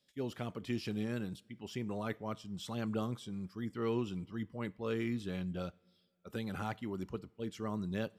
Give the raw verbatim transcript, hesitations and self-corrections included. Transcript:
skills competition in, and people seem to like watching slam dunks and free throws and three-point plays, and uh, a thing in hockey where they put the plates around the net.